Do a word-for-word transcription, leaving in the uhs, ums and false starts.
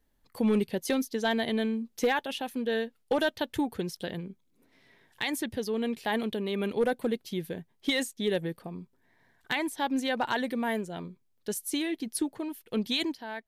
KommunikationsdesignerInnen, Theaterschaffende oder Tattoo-KünstlerInnen. Einzelpersonen, Kleinunternehmen oder Kollektive. Hier ist jeder willkommen. Eins haben sie aber alle gemeinsam. Das Ziel, die Zukunft und jeden Tag